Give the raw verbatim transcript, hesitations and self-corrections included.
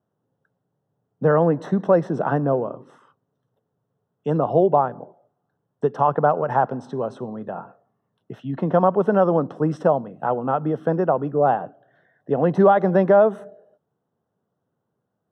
There are only two places I know of in the whole Bible that talk about what happens to us when we die. If you can come up with another one, please tell me. I will not be offended. I'll be glad. The only two I can think of,